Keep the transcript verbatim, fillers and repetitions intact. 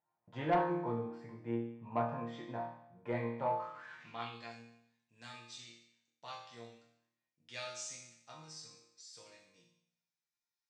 ꯖꯤꯂꯥꯒꯤ ꯀꯣꯅꯨꯡꯁꯤꯡꯗꯤ ꯃꯊꯪꯁꯤꯠꯅ ꯒꯦꯡꯇꯣꯛ, ꯃꯥꯡꯒꯟ, ꯅꯥꯝꯆꯤ, ꯄꯥꯛꯌꯣꯡ, ꯒ꯭ꯌꯥꯜꯁꯤꯡ ꯑꯃꯁꯨꯡ ꯁꯣꯂꯦꯡꯅꯤ꯫